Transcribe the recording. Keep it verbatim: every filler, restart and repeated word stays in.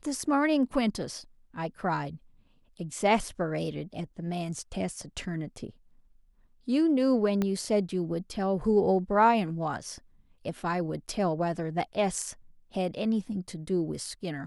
this morning, Quintus," I cried, exasperated at the man's taciturnity. "You knew when you said you would tell who O'Brien was, if I would tell whether the S had anything to do with Skinner."